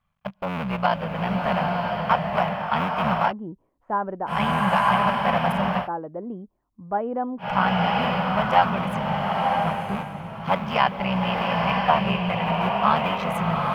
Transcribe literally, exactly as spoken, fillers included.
ಮತ್ತೊಂದು ವಿವಾದದ ನಂತರ ಅಕ್ಬರ್ ಅಂತಿಮವಾಗಿ ಸಾವಿರದ ಐನೂರ ಅರವತ್ತರ ವಸಂತ ಕಾಲದಲ್ಲಿ ಬೈರಮ್ ಖಾನ್ನನ್ನು ವಜಾಗೊಳಿಸಿದನು ಮತ್ತು ಹಜ್ ಯಾತ್ರೆ ಮೇಲೆ ಮೆಕ್ಕಾಗೆ ತೆರಳಲು ಆದೇಶಿಸಿದನು.